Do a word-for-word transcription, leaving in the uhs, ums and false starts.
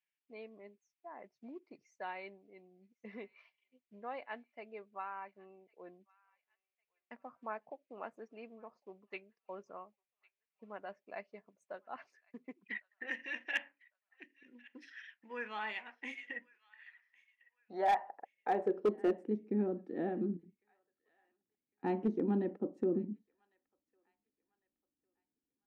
nehmen, ins ja, ins mutig sein, in Neuanfänge wagen und einfach mal gucken, was das Leben noch so bringt, außer immer das gleiche Hamsterrad. Wohl wahr, ja. Ja, also grundsätzlich gehört ähm, eigentlich immer eine Portion